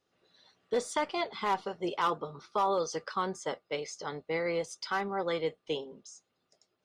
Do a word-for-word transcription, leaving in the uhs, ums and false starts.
The second half of the album follows a concept based on various time-related themes.